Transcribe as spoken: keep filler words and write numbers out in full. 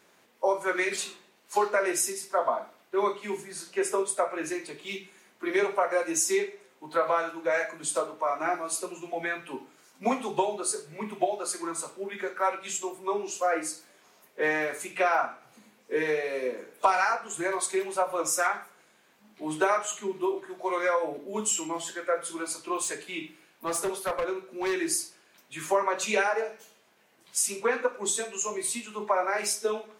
obviamente, fortalecer esse trabalho. Então aqui eu fiz questão de estar presente aqui, primeiro para agradecer o trabalho do GAECO no estado do Paraná. Nós estamos num momento muito bom da, muito bom da segurança pública. Claro que isso não, não nos faz é, ficar é, parados, né? Nós queremos avançar. Os dados que o, que o coronel Hudson, nosso secretário de Segurança, trouxe aqui, nós estamos trabalhando com eles de forma diária. cinquenta por cento dos homicídios do Paraná estão